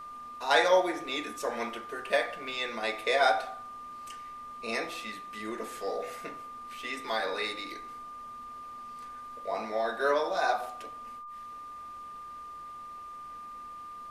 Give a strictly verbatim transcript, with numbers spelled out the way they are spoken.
I always needed someone to protect me and my cat. And she's beautiful. She's my lady. One more girl left.